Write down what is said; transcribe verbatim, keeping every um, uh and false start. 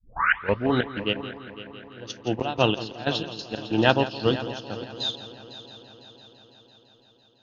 Algun accident despoblava les cases i eliminava el soroll dels carrers.